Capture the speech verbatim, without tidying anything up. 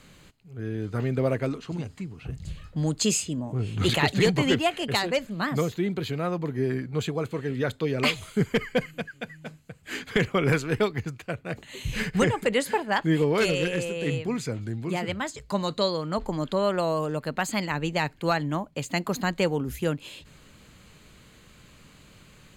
Eh, también de Baracaldo, son muy activos, ¿eh? Muchísimo. Bueno, no, y ca- yo te diría que cada estoy, vez más. No, estoy impresionado porque, no sé, igual es porque ya estoy al lado. Pero les veo que están aquí. Bueno, pero es verdad. Digo, bueno, que este te impulsan, te impulsan. Y además, como todo, ¿no? Como todo lo, lo que pasa en la vida actual, ¿no? Está en constante evolución.